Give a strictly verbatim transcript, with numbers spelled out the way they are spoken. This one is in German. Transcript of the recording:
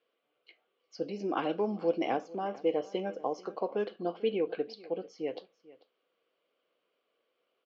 Zu diesem Album wurden erstmals weder Singles ausgekoppelt noch Videoclips produziert.